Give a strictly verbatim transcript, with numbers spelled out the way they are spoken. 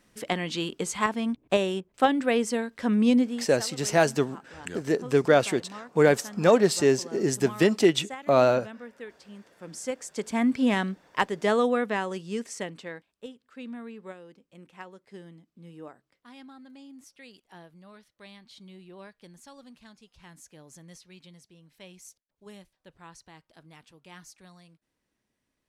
Energy is having a fundraiser community success. He just has the the, the grassroots. What I've noticed is is the vintage. Uh, November thirteenth from six to ten p.m. at the Delaware Valley Youth Center, eight Creamery Road in Callicoon, New York. I am on the main street of North Branch, New York, in the Sullivan County Catskills, and this region is being faced with the prospect of natural gas drilling.